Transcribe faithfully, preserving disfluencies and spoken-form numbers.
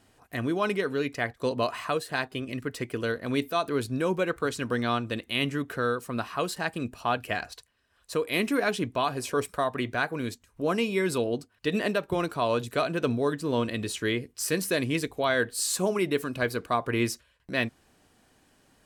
And we want to get really tactical about house hacking in particular, and we thought there was no better person to bring on than Andrew Kerr from the House Hacking Podcast. So Andrew actually bought his first property back when he was twenty years old, didn't end up going to college, got into the mortgage loan industry. Since then, he's acquired so many different types of properties. Man,